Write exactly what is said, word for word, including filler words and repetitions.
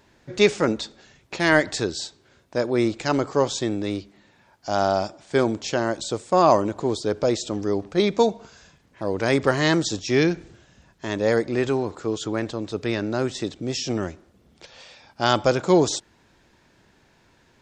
Different characters that we come across in the uh, film Chariots of Fire, and of course they're based on real people. Harold Abrahams, a Jew, and Eric Liddell, of course, who went on to be a noted missionary. Uh, but of course,